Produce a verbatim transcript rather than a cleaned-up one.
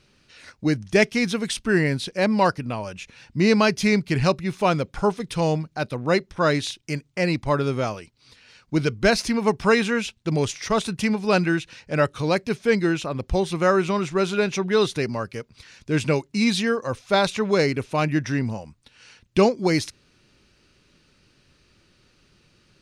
With decades of experience and market knowledge, me and my team can help you find the perfect home at the right price in any part of the Valley. With the best team of appraisers, the most trusted team of lenders, and our collective fingers on the pulse of Arizona's residential real estate market, there's no easier or faster way to find your dream home. Don't waste